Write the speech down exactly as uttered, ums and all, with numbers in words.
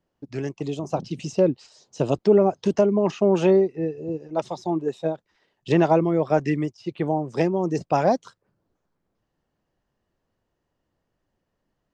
de l'intelligence artificielle, ça va to- totalement changer euh, euh, la façon de faire. Généralement, il y aura des métiers qui vont vraiment disparaître.